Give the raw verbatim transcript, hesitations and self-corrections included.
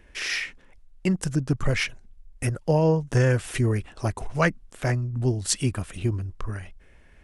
shh, into the depression, in all their fury, like white-fanged wolves eager for human prey.